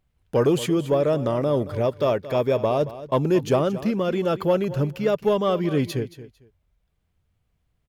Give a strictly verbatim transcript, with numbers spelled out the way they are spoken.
પડોશીઓ દ્વારા નાણાં ઉઘરાવતા અટકાવ્યા બાદ અમને જાનથી મારી નાખવાની ધમકી આપવામાં આવી રહી છે.